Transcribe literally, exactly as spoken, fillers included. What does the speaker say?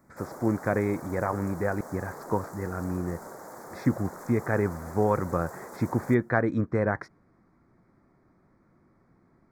Să spun care era un ideal, era scos de la mine. Și cu fiecare vorbă și cu fiecare interacțiune